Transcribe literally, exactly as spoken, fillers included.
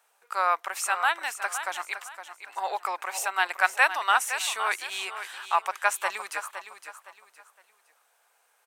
профессиональный, так скажем, и, и околопрофессиональный контент, у нас еще и подкаст о людях.